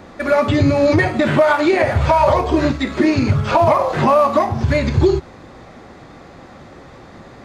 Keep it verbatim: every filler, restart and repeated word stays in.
Les blancs qui nous mettent des barrières, entre nous c'est pire, on se drogue, on se fait des coups.